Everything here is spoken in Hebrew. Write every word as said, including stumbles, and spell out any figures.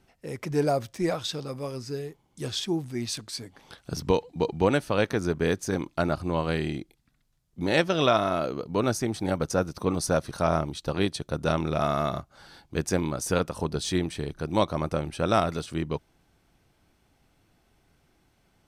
כדי להבטיח שהדבר הזה ישוב וישגשג. אז בוא, בוא, בוא נפרק את זה בעצם, אנחנו הרי, מעבר ל... בוא נשים שנייה בצד את כל נושא ההפיכה המשטרית שקדם ל... בעצם עשרת החודשים שקדמו הקמת הממשלה עד לשביעי באוקטובר.